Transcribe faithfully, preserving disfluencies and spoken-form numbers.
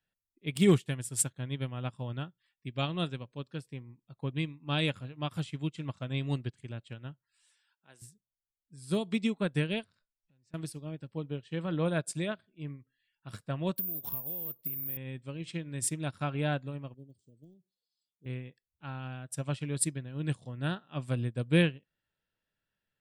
הגיעו שנים עשר שחקנים במהלך העונה, דיברנו על זה בפודקאסטים הקודמים, מה, החש... מה החשיבות של מחנה אימון בתחילת שנה, אז זו בדיוק הדרך, אני שם בסוגריים את הפועל באר שבע, לא להצליח עם החתמות מאוחרות, עם uh, דברים שנעשים לאחר יד, לא עם הרבה מחשבים, uh, הצבא של יוסי בניון נכונה, אבל לדבר